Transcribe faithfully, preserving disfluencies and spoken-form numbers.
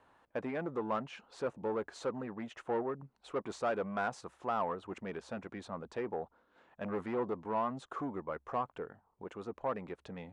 At the end of the lunch, Seth Bullock suddenly reached forward, swept aside a mass of flowers which made a centerpiece on the table, and revealed a bronze cougar by Proctor, which was a parting gift to me.